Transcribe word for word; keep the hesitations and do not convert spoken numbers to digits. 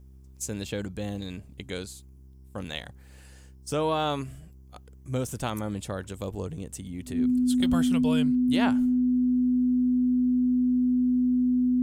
send the show to Ben, and it goes from there. So um, most of the time I'm in charge of uploading it to YouTube. It's a good person to blame. Yeah.